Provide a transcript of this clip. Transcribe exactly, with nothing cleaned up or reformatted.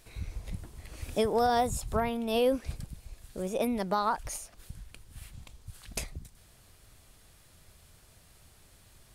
It was brand new. It was in the box.